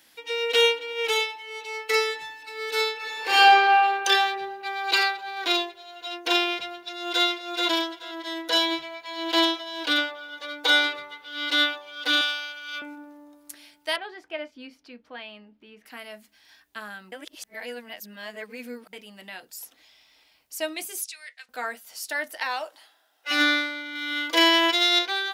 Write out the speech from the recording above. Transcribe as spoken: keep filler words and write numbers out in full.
That'll just get us used to playing these kind of um, they're rewriting the notes. So Missus Stewart of Garth starts out